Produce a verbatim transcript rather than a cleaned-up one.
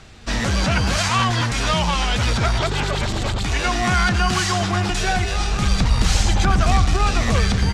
I don't even know how I did it. You know why I know we're gonna win today? Because of our brotherhood.